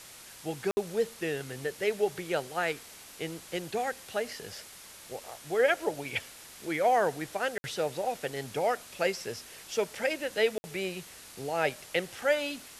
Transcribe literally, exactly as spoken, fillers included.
will go with them and that they will be a light in, in dark places. Wherever we, we are, we find ourselves often in dark places. So pray that they will be light, and pray